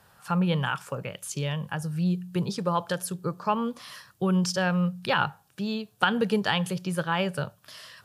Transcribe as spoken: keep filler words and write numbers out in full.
Familiennachfolge erzählen. Also wie bin ich überhaupt dazu gekommen und ähm, ja, wie, wann beginnt eigentlich diese Reise?